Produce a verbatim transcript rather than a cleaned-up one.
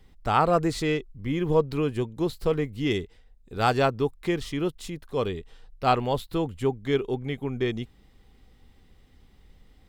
তার আদেশে বীরভদ্র যজ্ঞস্থলে গিয়ে রাজা দক্ষের শিরচ্ছেদ করে তার মস্তক যজ্ঞের অগ্নিকুণ্ডে নিক্ষেপ